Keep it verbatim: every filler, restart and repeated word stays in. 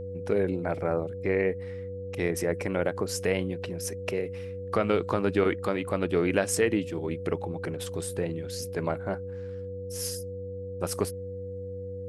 del narrador que, que decía que no era costeño, que no sé qué. Cuando, cuando, yo, cuando, y cuando yo vi la serie, yo vi, pero como que no es costeño, este man, ja, es más costeño.